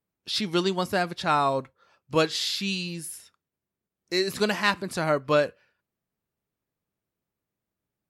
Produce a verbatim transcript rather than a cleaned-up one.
she really wants to have a child, but she's, it's going to happen to her, but